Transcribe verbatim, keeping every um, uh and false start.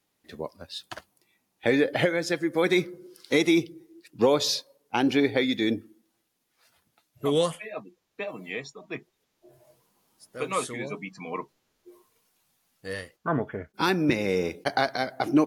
to work this. How, how is everybody? Eddie, Ross, Andrew, how are you doing? Better, better than yesterday. Still but not as good as it'll be tomorrow. Yeah. I'm okay. I'm. Uh, I, I, I've not